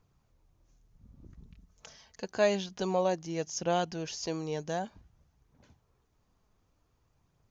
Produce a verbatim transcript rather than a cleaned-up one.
Какая же ты молодец, радуешься мне, да?